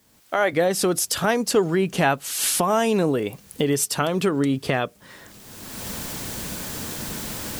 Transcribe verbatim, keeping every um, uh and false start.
All right, guys, so it's time to recap. Finally, it is time to recap